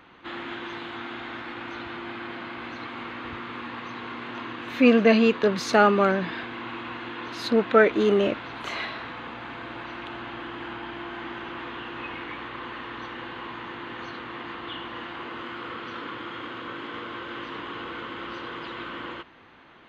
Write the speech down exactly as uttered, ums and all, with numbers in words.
Feel the heat of summer. Super init.